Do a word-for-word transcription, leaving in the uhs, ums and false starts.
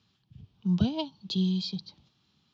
бэ десять